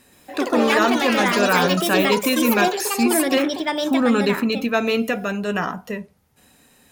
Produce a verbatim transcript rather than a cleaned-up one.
Con un'ampia maggioranza e le tesi marxiste furono definitivamente abbandonate.